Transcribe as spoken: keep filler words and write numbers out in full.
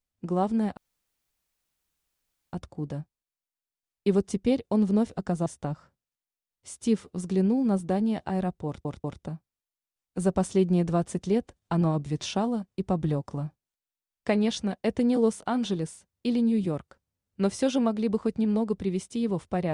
Главное, откуда. И вот теперь он вновь оказался в кустах. Стив взглянул на здание аэропорта. За последние двадцать лет оно обветшало и поблекло. Конечно, это не Лос-Анджелес или Нью-Йорк, но все же могли бы хоть немного привести его в порядок.